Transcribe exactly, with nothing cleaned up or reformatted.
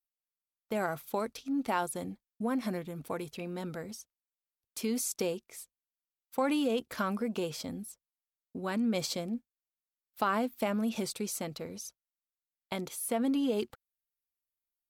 There are fourteen thousand one hundred forty-three members, two stakes, forty-eight congregations, one mission, five family history centers, and seventy-eight